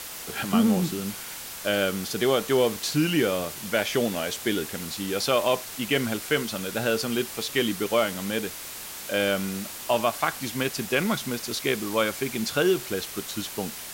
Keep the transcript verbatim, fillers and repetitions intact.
mange mm. år siden. Um, så det var, det var tidligere versioner af spillet, kan man sige. Og så op igennem halvfemserne, der havde sådan lidt forskellige berøringer med det. Um, og var faktisk med til Danmarksmesterskabet, hvor jeg fik en tredjeplads på et tidspunkt.